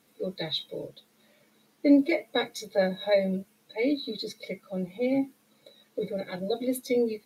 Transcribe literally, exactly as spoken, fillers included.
your dashboard. Then get back to the home page. You just click on here. If you want to add another listing, you